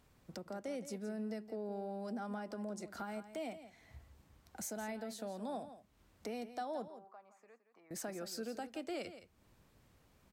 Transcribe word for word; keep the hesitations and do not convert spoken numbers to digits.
とかで自分でこう名前と文字変えてスライドショーのデータを動画にするっていう作業をするだけで